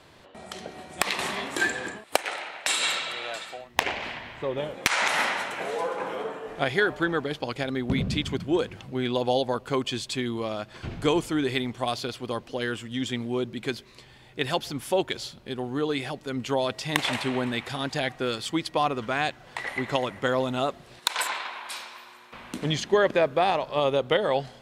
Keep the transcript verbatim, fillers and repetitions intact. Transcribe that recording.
So there. Uh, here at Premier Baseball Academy, we teach with wood. We love all of our coaches to uh, go through the hitting process with our players using wood because it helps them focus. It'll really help them draw attention to when they contact the sweet spot of the bat. We call it barreling up. When you square up that, battle, uh, that barrel,